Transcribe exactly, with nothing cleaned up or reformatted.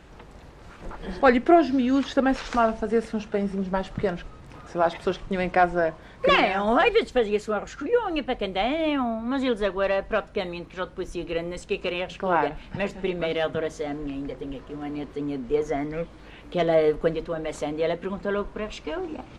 Olha, e para os miúdos também se costumava fazer-se uns pãezinhos mais pequenos? Sei lá, as pessoas que tinham em casa... Não, às vezes fazia-se um arroz colhonha para candão, mas eles agora praticamente, que já depois se grande, nem sequer querem arroz colhonha. Claro. Mas de primeira adoração, ainda tenho aqui uma netinha de dez anos, que ela, quando eu estou amassando, ela pergunta logo para a escolha.